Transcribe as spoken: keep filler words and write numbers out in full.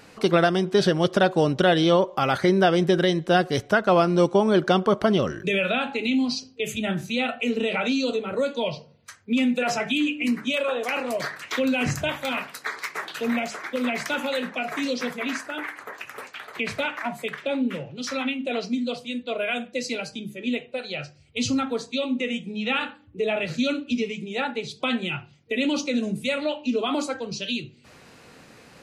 que claramente se muestra contrario a la Agenda veinte treinta que está acabando con el campo español. ¿De verdad tenemos que financiar el regadío de Marruecos mientras aquí en Tierra de Barro, con la estafa, con la, con la estafa del Partido Socialista, que está afectando no solamente a los mil doscientos regantes y a las quince mil hectáreas? Es una cuestión de dignidad de la región y de dignidad de España. Tenemos que denunciarlo y lo vamos a conseguir.